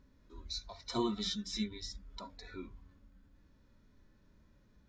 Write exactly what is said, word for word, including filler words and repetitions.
Of television series Doctor Who.